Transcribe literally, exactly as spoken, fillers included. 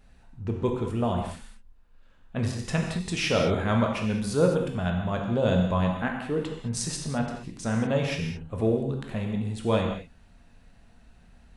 The Book of Life, and it attempted to show how much an observant man might learn by an accurate and systematic examination of all that came in his way.